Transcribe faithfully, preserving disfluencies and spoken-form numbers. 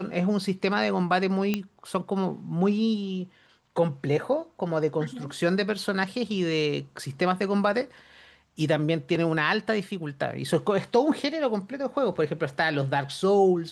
es un sistema de combate muy, son como muy complejos, como de Ujú. construcción de personajes y de sistemas de combate, y también tiene una alta dificultad. Y eso es, co- es todo un género completo de juegos. Por ejemplo, está los Dark Souls,